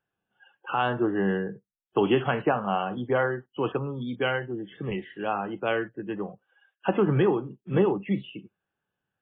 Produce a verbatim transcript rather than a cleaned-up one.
他就是走街串巷啊，一边做生意一边就是吃美食啊，一边的这种，他就是没有没有剧情，